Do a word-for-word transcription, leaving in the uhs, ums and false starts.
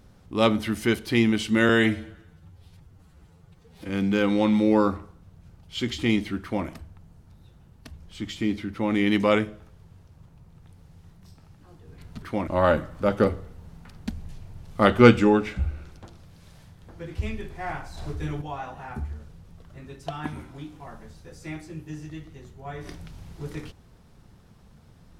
eleven through fifteen, Miss Mary. And then one more, sixteen through twenty. sixteen through twenty, anybody? I'll do it. twenty. All right, Becca. All right, go ahead, George. But it came to pass within a while after, in the time of wheat harvest, that Samson visited his wife with a